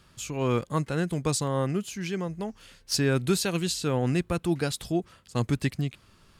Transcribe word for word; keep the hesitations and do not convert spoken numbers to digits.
sur euh, internet. On passe à un autre sujet maintenant, c'est euh, deux services en hépato-gastro, c'est un peu technique.